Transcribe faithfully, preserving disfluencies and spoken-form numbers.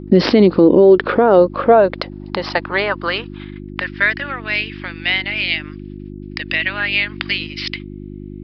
The cynical old crow croaked disagreeably. "The further away from men I am, the better I am pleased."